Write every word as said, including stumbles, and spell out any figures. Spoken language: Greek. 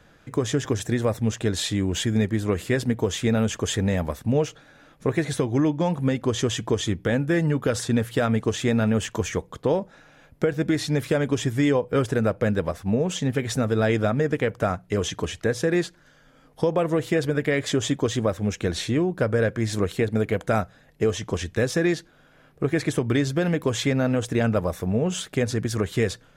είκοσι έως είκοσι τρεις βαθμούς Κελσίου. Σίδνεϊ επίσης βροχές με είκοσι ένα έως είκοσι εννέα βαθμούς. Βροχές και στο Wollongong με είκοσι έως είκοσι πέντε. Newcastle συννεφιά με είκοσι ένα έως είκοσι οκτώ. Πέρθ επίσης συννεφιά με είκοσι δύο έως τριάντα πέντε βαθμούς. Συννεφιά και στην Αδελαΐδα με δεκαεπτά έως είκοσι τέσσερα. Χόμπαρ βροχές με δεκαέξι έως είκοσι βαθμούς Κελσίου. Καμπέρα επίσης βροχές με δεκαεπτά έως είκοσι τέσσερα. Βροχές και στο Brisbane με είκοσι ένα έως τριάντα βαθμούς. Cairns επίσης βροχές